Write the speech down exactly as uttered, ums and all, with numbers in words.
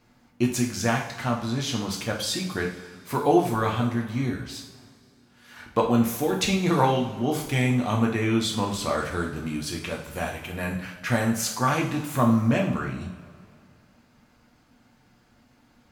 Its exact composition was kept secret for over a hundred years. But when fourteen-year-old Wolfgang Amadeus Mozart heard the music at the Vatican and transcribed it from memory,